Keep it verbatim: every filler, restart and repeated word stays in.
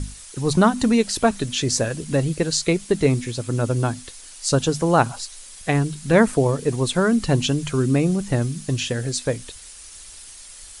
It was not to be expected, she said, that he could escape the dangers of another night, such as the last, and, therefore, it was her intention to remain with him and share his fate.